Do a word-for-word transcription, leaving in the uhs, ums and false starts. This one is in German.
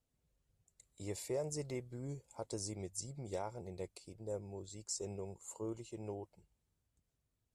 Ihr Fernsehdebüt hatte sie mit sieben Jahren in der Kindermusiksendung "Fröhliche Noten".